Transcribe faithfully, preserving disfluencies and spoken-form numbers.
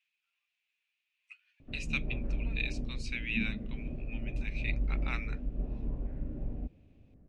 Esta pintura es concebida como un homenaje a Ana.